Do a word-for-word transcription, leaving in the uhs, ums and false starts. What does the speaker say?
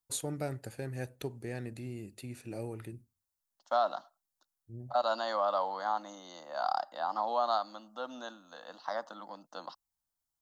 أسوان بقى أنت فاهم هي التوب يعني دي تيجي في الأول كده. فعلا. مم. فعلا ايوه، لو يعني يعني هو انا من ضمن ال- الحاجات اللي كنت